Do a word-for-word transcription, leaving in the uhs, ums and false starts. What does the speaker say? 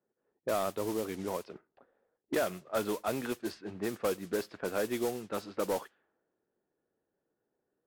Ja, darüber reden wir heute. Ja, also Angriff ist in dem Fall die beste Verteidigung, das ist aber auch